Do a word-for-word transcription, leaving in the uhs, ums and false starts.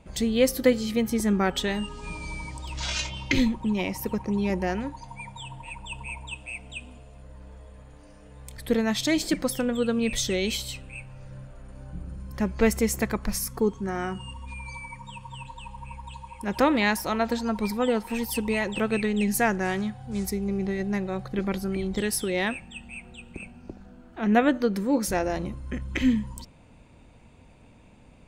Czy jest tutaj gdzieś więcej zębaczy? Nie, jest tylko ten jeden. Który na szczęście postanowił do mnie przyjść. Ta bestia jest taka paskudna. Natomiast ona też nam pozwoli otworzyć sobie drogę do innych zadań. Między innymi do jednego, który bardzo mnie interesuje. A nawet do dwóch zadań.